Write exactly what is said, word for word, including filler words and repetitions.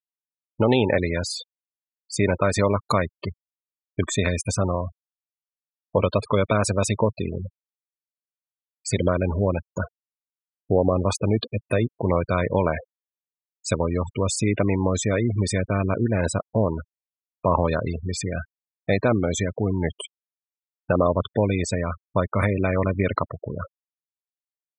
No niin, Elias. Siinä taisi olla kaikki, yksi heistä sanoo. Odotatko jo pääseväsi kotiin? Silmäilen huonetta. Huomaan vasta nyt, että ikkunoita ei ole. Se voi johtua siitä, mimmoisia ihmisiä täällä yleensä on. Pahoja ihmisiä. Ei tämmöisiä kuin nyt. Nämä ovat poliiseja, vaikka heillä ei ole virkapukuja.